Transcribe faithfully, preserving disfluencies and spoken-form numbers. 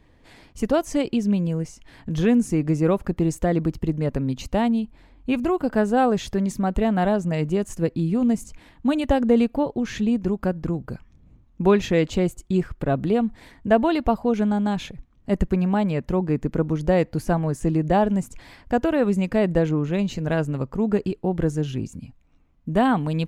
Ситуация изменилась. Джинсы и газировка перестали быть предметом мечтаний. И вдруг оказалось, что, несмотря на разное детство и юность, мы не так далеко ушли друг от друга. Большая часть их проблем до боли похожа на наши. Это понимание трогает и пробуждает ту самую солидарность, которая возникает даже у женщин разного круга и образа жизни. Да, мы не